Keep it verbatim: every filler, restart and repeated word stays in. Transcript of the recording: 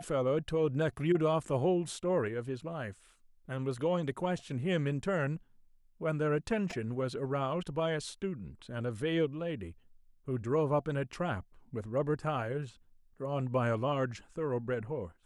fellow told Nekhlyudov the whole story of his life, and was going to question him in turn, when their attention was aroused by a student and a veiled lady, who drove up in a trap with rubber tires, drawn by a large thoroughbred horse.